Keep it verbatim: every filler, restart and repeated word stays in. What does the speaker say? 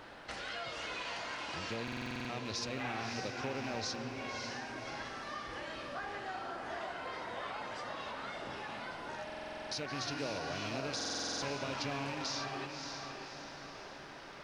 And John on the same arm with a Corey Nelson. Seconds to go, and another sold by Jones.